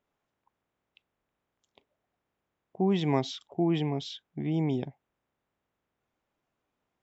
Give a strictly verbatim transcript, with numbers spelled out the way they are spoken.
Кузьмас, Кузьмас, Вимья.